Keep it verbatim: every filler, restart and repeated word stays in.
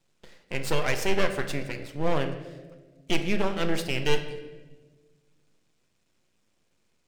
And so I say that for two things. One, if you don't understand it,